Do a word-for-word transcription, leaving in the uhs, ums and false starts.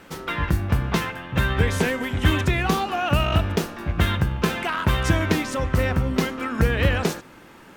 They say we used it all up. Got to be so careful with the rest.